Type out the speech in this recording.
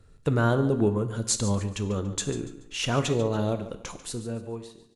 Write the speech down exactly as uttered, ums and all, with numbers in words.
The man and the woman had started to run too, shouting aloud at the tops of their voices.